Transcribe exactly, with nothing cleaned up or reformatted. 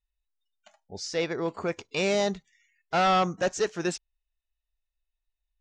We'll save it real quick, and um, that's it for this.